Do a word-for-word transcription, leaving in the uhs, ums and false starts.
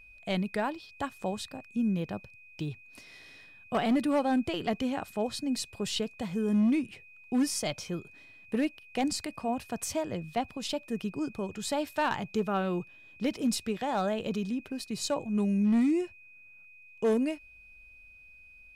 Anne Görlich, der forsker i netop det. Og Anne, du har været en del af det her forskningsprojekt, der hedder Ny Udsathed. Vil du ikke ganske kort fortælle, hvad projektet gik ud på? Du sagde før, at det var jo lidt inspireret af, at I lige pludselig så nogle nye unge